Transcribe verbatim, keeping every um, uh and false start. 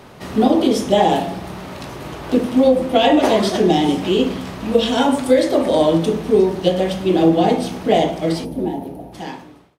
Notice that to prove crime against humanity, you have first of all to prove that there's been a widespread or systematic